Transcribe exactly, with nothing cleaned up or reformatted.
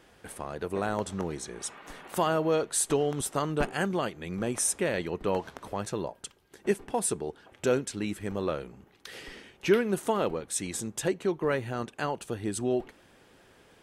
of loud noises. Fireworks, storms, thunder and lightning may scare your dog quite a lot. If possible, don't leave him alone. During the fireworks season, take your greyhound out for his walk